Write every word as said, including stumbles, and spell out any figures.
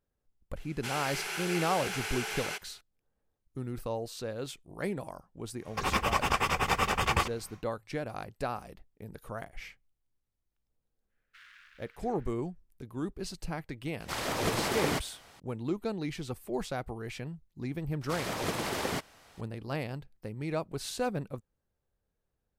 But he denies any knowledge of Blue Killiks. Unuthal says Raynar was the only survivor. He says the Dark Jedi died in the crash. At Korobu, the group is attacked again and escapes when Luke unleashes a Force apparition, leaving him drained. When they land, they meet up with seven of